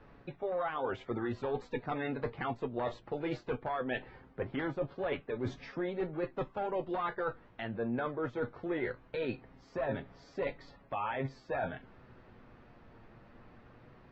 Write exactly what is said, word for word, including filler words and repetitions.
Four hours for the results to come into the Council Bluffs Police Department. But here's a plate that was treated with the photo blocker, and the numbers are clear. eight seven six five seven.